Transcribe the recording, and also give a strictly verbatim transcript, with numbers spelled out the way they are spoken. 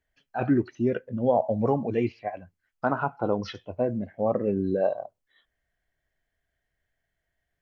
قابله كتير إن هو عمرهم قليل فعلًا، فأنا حتى لو مش هاستفاد من حوار ال